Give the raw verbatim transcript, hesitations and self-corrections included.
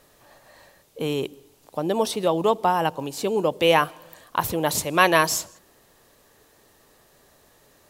Eh, cuando hemos ido a Europa, a la Comisión Europea, hace unas semanas,